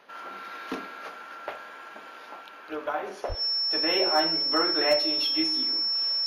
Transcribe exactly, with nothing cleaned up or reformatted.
Hello guys, today I'm very glad to introduce you.